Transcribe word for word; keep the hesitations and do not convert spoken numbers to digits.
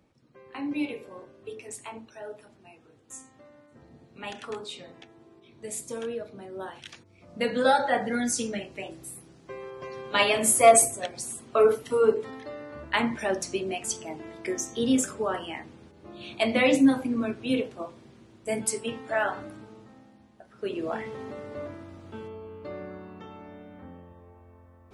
I'm beautiful because I'm proud of my roots, my culture, the story of my life, the blood that runs in my veins, my ancestors, or food. I'm proud to be Mexican because it is who I am. And there is nothing more beautiful than to be proud of who you are.